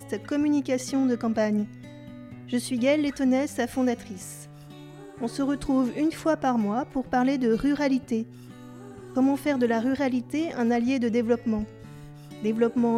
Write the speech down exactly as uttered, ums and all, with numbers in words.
Communication de campagne. Je suis Gaëlle Letonnais, sa fondatrice. On se retrouve une fois par mois pour parler de ruralité. Comment faire de la ruralité un allié de développement ? Développement